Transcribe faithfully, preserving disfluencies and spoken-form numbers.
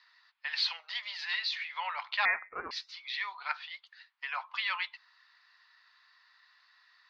Elles sont divisées suivant leurs caractéristiques géographiques et leurs priorités.